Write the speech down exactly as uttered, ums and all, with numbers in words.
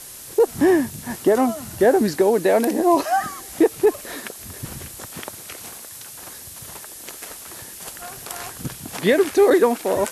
Get him, get him, he's going down the hill. Get him, Tori, don't fall.